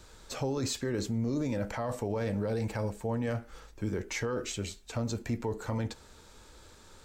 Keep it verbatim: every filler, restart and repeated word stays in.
The Holy Spirit is moving in a powerful way in Redding, California, through their church. There's tons of people coming to